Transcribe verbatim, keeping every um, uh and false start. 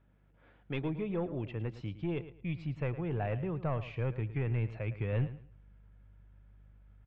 美国约有五成的企业预计在未来六到十二个月内裁员。